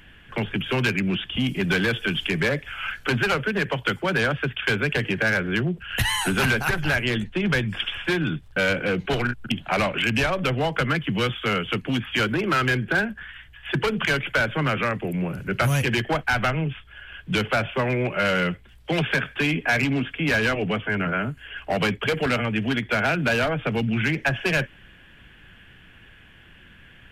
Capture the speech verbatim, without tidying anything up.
circonscription de Rimouski et de l'Est du Québec. Je peux dire un peu n'importe quoi. D'ailleurs, c'est ce qu'il faisait quand il était à radio. Je veux dire, le test de la réalité va être difficile euh, pour lui. Alors, j'ai bien hâte de voir comment il va se, se positionner, mais en même temps, c'est pas une préoccupation majeure pour moi. Le Parti ouais. québécois avance de façon euh, concertée à Rimouski et ailleurs au Bas-Saint-Laurent. On va être prêt pour le rendez-vous électoral. D'ailleurs, ça va bouger assez rapidement.